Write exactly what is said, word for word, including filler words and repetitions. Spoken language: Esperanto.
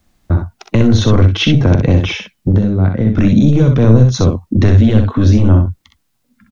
Ensorĉita eĉ de la ebriiga beleco de via kuzino.